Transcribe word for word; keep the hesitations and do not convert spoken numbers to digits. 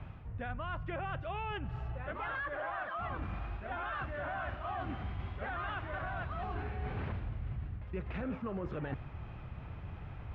Der Mars gehört uns! Der Mars gehört uns! Der Mars gehört uns! Der Mars gehört uns! Wir kämpfen um unsere Menschen.